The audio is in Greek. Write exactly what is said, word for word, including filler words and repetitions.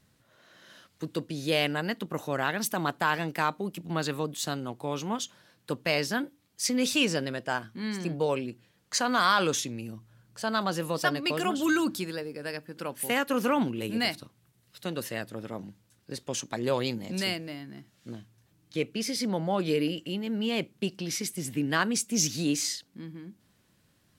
Που το πηγαίνανε, το προχωράγαν, σταματάγαν κάπου εκεί που μαζευόντουσαν ο κόσμος, το παίζαν, συνεχίζανε μετά mm. στην πόλη. Ξανά άλλο σημείο. Ξανά μαζευότανε κόσμος. Σαν μικρό μπουλούκι δηλαδή κατά κάποιο τρόπο. Θέατρο δρόμου λέγεται ναι. αυτό. Αυτό είναι το θέατρο δρόμου. Δες πόσο παλιό είναι έτσι. Ναι, ναι, ναι. ναι. Και επίσης η Μωμόγερη είναι μια επίκληση στις δυνάμεις της γης mm-hmm.